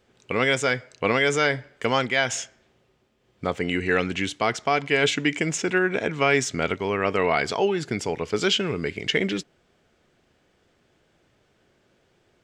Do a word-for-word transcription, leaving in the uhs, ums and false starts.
What am I going to say? What am I going to say? Come on, guess. Nothing you hear on the Juicebox podcast should be considered advice, medical or otherwise. Always consult a physician when making changes.